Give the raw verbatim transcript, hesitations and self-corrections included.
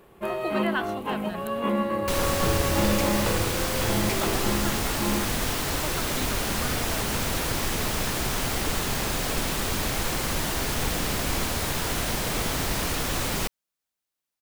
กูไม่ได้รักเขาแบบนั้น